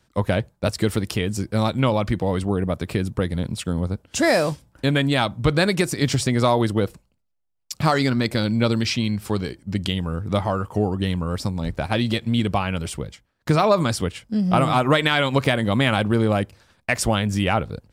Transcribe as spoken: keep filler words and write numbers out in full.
Okay, that's good for the kids. I know a lot of people are always worried about their kids breaking it and screwing with it. True. And then, yeah, but then it gets interesting as always with how are you going to make another machine for the, the gamer, the hardcore gamer or something like that? How do you get me to buy another Switch? Because I love my Switch. Mm-hmm. I don't I, right now I don't look at it and go, man, I'd really like X, Y, and Z out of it.